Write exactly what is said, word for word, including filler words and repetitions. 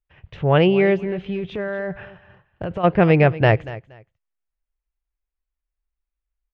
twenty years in the future? That's all coming up next.